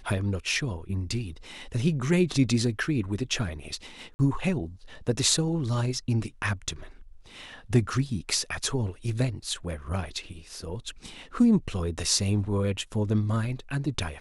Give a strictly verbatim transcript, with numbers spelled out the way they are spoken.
I am not sure, indeed, that he greatly disagreed with the Chinese, who held that the soul lies in the abdomen. The Greeks, at all events, were right, he thought, who employed the same word for the mind and the diaphragm.